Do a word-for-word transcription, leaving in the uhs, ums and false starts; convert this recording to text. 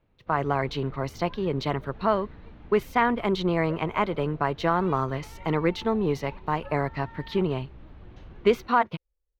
by Lara Jean Korsecki and Jennifer Pope, with sound engineering and editing by John Lawless and original music by Erica Percunier. This podcast